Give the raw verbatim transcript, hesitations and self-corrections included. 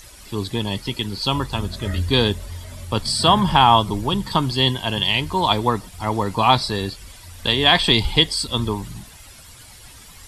feels good, and I think in the summertime it's going to be good. But somehow the wind comes in at an angle, I wear, I wear glasses, that it actually hits on the